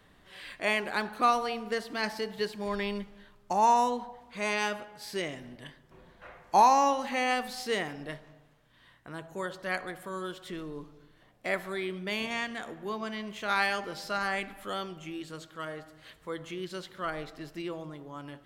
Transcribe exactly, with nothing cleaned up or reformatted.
And I'm calling this message this morning, All Have Sinned. All have sinned. And of course that refers to every man, woman, and child aside from Jesus Christ, for Jesus Christ is the only one